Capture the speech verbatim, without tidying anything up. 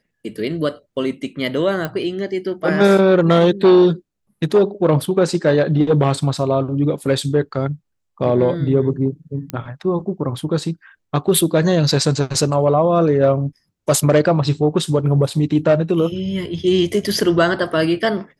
ituin buat politiknya doang. Aku inget itu pas. Bener, nah itu itu aku kurang suka sih kayak dia bahas masa lalu juga flashback kan. Kalau dia Mm-mm. begini, nah itu aku kurang suka sih. Aku sukanya yang season-season awal-awal yang pas mereka masih fokus buat ngebahas mititan itu loh. Iya, iya itu itu seru banget apalagi kan